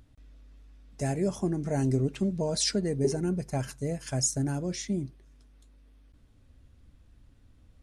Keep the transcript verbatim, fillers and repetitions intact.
دریا خانم رنگ روتون باز شده، بزنم به تخته؟ خسته نباشین.